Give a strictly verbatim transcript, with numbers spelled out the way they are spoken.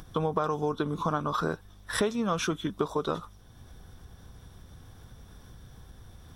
به ما برآورده میکنن آخه. خیلی ناشکرید به خدا.